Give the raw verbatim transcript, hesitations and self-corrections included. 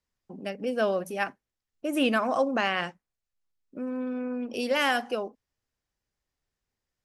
Bây giờ chị ạ, cái gì nó cũng ông bà. Ừm, ý là kiểu